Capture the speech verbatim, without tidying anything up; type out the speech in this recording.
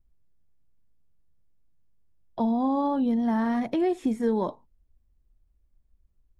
哦，原来，因为其实我